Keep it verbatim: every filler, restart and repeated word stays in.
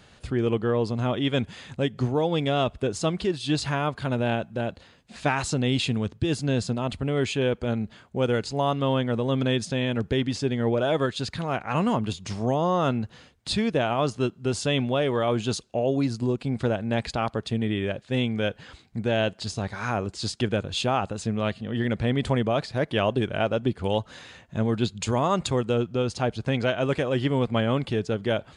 Three Little Girls, and how even like growing up that some kids just have kind of that that fascination with business and entrepreneurship, and whether it's lawn mowing or the lemonade stand or babysitting or whatever, it's just kind of like, I don't know, I'm just drawn to that. I was the the same way, where I was just always looking for that next opportunity, that thing that that just like, ah, let's just give that a shot. That seemed like, you know, you're going to pay me twenty bucks? Heck yeah, I'll do that. That'd be cool. And we're just drawn toward the, those types of things. I, I look at, like, even with my own kids, I've got